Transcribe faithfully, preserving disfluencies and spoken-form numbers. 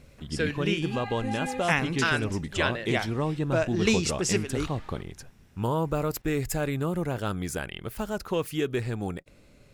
So Lee و با نصب اپلیکیشن روبیکا اجرای محبوب خود را انتخاب کنید. ما برات بهترینا رو رقم میزنیم، فقط کافیه بهمون